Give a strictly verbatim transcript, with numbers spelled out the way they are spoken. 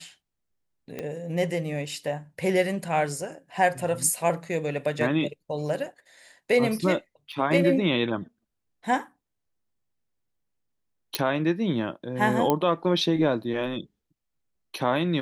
e, ne deniyor işte, pelerin tarzı. Her Hı tarafı hı. sarkıyor böyle, bacakları, Yani kolları. aslında Benimki Kain dedin benim ya İrem. ha Kain dedin ya. e, ha ha Orada aklıma şey geldi. Yani Kain